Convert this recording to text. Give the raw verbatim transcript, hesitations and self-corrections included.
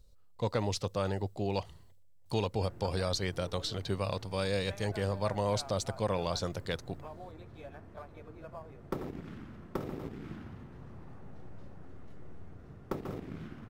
kokemusta tai niinku kuulo, kuulopuhepohjaa siitä, että onko se nyt hyvä auto vai ei. Et jenkihän varmaan ostaa sitä Corollaa sen takia, että kun